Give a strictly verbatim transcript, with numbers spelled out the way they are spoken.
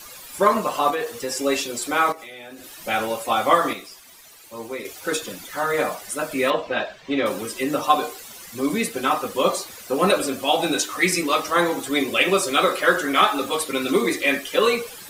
From The Hobbit, Desolation of Smaug, and Battle of Five Armies. Oh wait, Christian, Tauriel, is that the elf that, you know, was in the Hobbit movies but not the books? The one that was involved in this crazy love triangle between Legolas, another character not in the books but in the movies, and killing